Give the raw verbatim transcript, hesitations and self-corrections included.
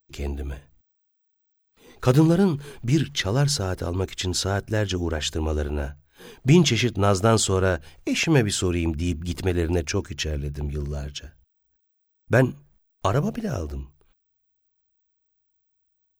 kendime. Kadınların bir çalar saat almak için saatlerce uğraştırmalarına, bin çeşit nazdan sonra eşime bir sorayım deyip gitmelerine çok içerledim yıllarca. Ben araba bile aldım.